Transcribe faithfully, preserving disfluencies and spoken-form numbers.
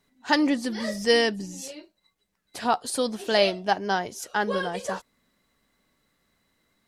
Hundreds of Zerbs t- saw the flame that night and the night after.